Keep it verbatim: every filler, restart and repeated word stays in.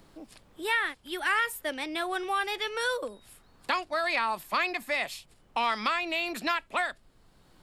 Yeah, you asked them and no one wanted to move. Don't worry, I'll find a fish. Or my name's not Plurp.